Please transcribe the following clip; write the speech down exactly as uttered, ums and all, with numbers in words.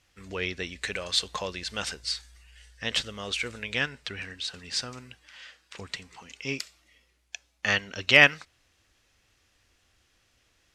way that you could also call these methods. Enter the miles driven again, three hundred seventy-seven, fourteen point eight, and again